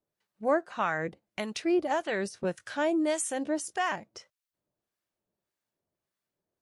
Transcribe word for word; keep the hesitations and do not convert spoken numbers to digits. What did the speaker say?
Work hard and treat others with kindness and respect.